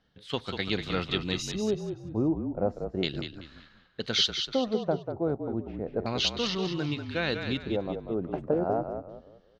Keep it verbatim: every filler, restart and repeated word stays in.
Сов, как агент враждебной силы, был расстрелян. Это что, что же такое получается? На что же он намекает, Дмитрий Анатольевич? Да?